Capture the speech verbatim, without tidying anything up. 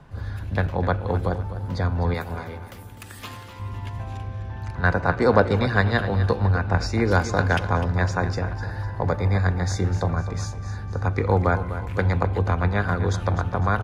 dan obat-obat jamu yang lain. Nah, tetapi obat ini hanya untuk mengatasi rasa gatalnya saja. Obat ini hanya simptomatis, tetapi obat penyebab utamanya harus teman-teman